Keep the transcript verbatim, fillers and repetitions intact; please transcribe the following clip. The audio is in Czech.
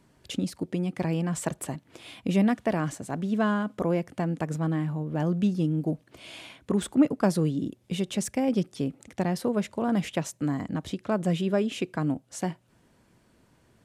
v skupině Krajina srdce. Žena, která se zabývá projektem takzvaného well-beingu. Průzkumy ukazují, že české děti, které jsou ve škole nešťastné, například zažívají šikanu, se